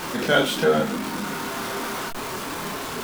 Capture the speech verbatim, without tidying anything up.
attached to it.